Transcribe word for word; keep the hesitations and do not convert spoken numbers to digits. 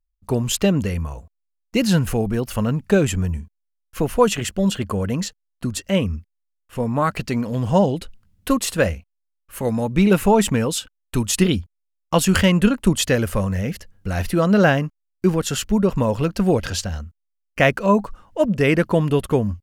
Kom stemdemo. Dit is een voorbeeld van een keuzemenu. Voor Voice Response Recordings toets één. Voor Marketing on Hold toets twee. Voor mobiele voicemails toets drie. Als u geen druktoetstelefoon heeft, blijft u aan de lijn. U wordt zo spoedig mogelijk te woord gestaan. Kijk ook op dedacom punt com.